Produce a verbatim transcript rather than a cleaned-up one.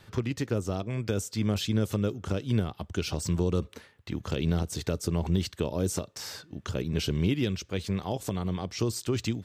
Politiker sagen, dass die Maschine von der Ukraine abgeschossen wurde. Die Ukraine hat sich dazu noch nicht geäußert. Ukrainische Medien sprechen auch von einem Abschuss durch die